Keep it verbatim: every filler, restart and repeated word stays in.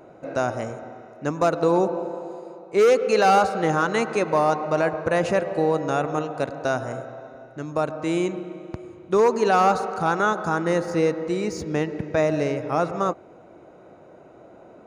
सकता है। नंबर दो, एक गिलास नहाने के बाद ब्लड प्रेशर को नॉर्मल करता है। नंबर तीन, दो गिलास खाना खाने से तीस मिनट पहले हाजमा